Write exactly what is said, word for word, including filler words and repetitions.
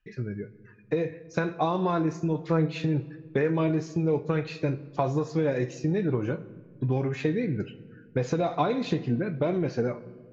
eğitim veriyor. E sen A mahallesinde oturan kişinin B mahallesinde oturan kişiden fazlası veya eksiği nedir hocam? Bu doğru bir şey değildir. Mesela aynı şekilde ben mesela